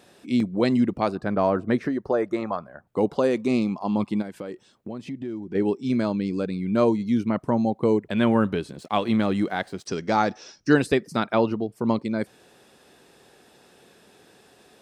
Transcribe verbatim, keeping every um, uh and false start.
when you deposit ten dollars, make sure you play a game on there. Go play a game on Monkey Knife Fight. Once you do, they will email me letting you know you use my promo code, and then we're in business. I'll email you access to the guide. If you're in a state that's not eligible for Monkey Knife,